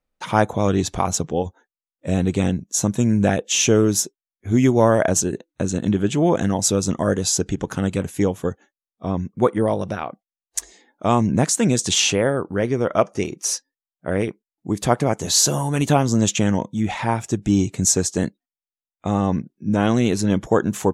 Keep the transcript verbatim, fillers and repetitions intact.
high quality as possible. And again, something that shows who you are as a as an individual and also as an artist, so people kind of get a feel for um, what you're all about. Um, next thing is to share regular updates. All right. We've talked about this so many times on this channel. You have to be consistent. Um, not only is it important for